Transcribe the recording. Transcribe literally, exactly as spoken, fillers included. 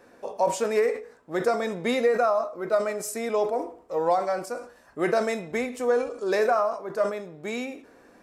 Option A vitamin B లేదా vitamin C లోపం, wrong answer. Vitamin B twelve లేదా vitamin B